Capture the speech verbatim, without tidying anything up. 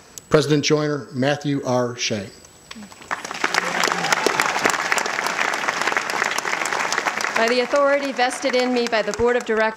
President Joyner, Matthew R. Shea. By the authority vested in me by the Board of Directors